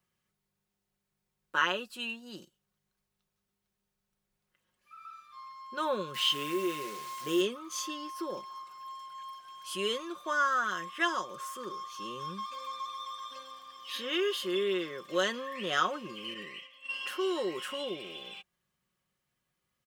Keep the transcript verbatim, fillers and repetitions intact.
白居易。弄石临溪作，寻花绕寺行。时时闻鸟语，处处